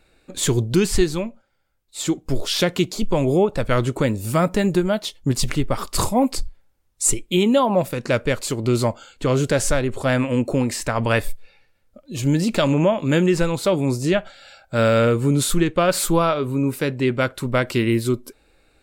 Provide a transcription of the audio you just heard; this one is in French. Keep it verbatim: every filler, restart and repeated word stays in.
Sur deux saisons, sur, pour chaque équipe, en gros, t'as perdu quoi, une vingtaine de matchs, multiplié par trente? C'est énorme, en fait, la perte sur deux ans. Tu rajoutes à ça les problèmes Hong Kong, et cetera. Bref. Je me dis qu'à un moment, même les annonceurs vont se dire, euh, vous nous saoulez pas, soit vous nous faites des back-to-back et les autres,